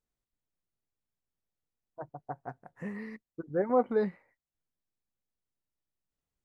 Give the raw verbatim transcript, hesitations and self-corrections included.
Pues démosle.